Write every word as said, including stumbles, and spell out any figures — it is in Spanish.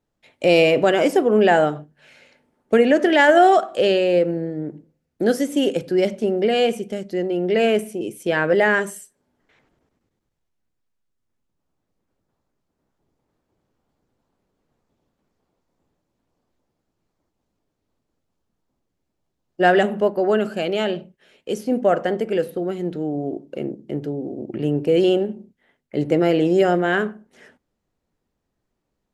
Eh, bueno, eso por un lado. Por el otro lado, em, no sé si estudiaste inglés, si estás estudiando inglés, si, si hablas. Lo hablas un poco, bueno, genial. Es importante que lo sumes en tu, en, en tu LinkedIn, el tema del idioma.